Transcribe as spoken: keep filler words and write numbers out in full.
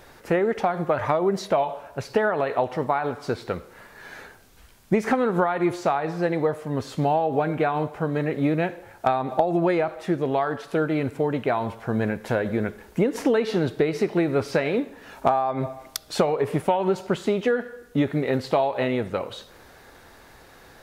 Today we're talking about how to install a Sterilite ultraviolet system. These come in a variety of sizes, anywhere from a small one gallon per minute unit um, all the way up to the large thirty and forty gallons per minute uh, unit. The installation is basically the same. Um, so if you follow this procedure, you can install any of those.